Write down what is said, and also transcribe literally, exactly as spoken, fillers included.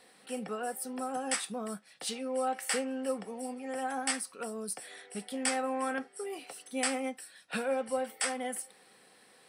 But so much more. She walks in the room, your lungs closed, make you never wanna breathe again. Her boyfriend is